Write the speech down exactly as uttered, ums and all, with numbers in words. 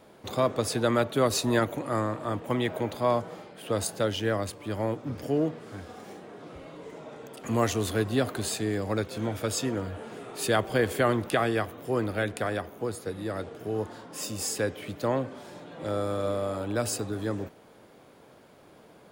Passer d'amateur à signer un, un, un premier contrat, soit stagiaire, aspirant ou pro, ouais. Moi j'oserais dire que c'est relativement facile. C'est après faire une carrière pro, une réelle carrière pro, c'est-à-dire être pro six, sept, huit ans, euh, là ça devient beaucoup.